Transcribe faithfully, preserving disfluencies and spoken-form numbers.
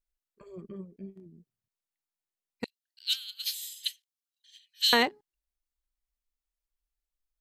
うんうんうん。はい。